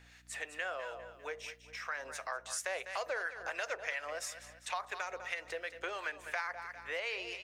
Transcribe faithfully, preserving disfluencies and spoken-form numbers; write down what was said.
to know which trends are to stay. Other another panelist talked about a pandemic boom. In fact, they